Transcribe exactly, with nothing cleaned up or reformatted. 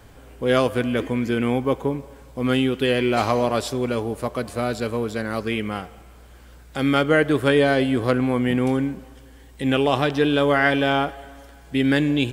ويغفر لكم ذنوبكم، ومن يطع الله ورسوله فقد فاز فوزا عظيما. أما بعد، فيا أيها المؤمنون، إن الله جل وعلا بمنه